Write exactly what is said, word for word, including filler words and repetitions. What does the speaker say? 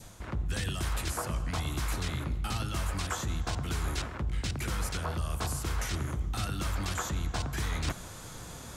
They like to suck me clean. I love my sheep blue, 'cause their love is so true. I love my sheep pink.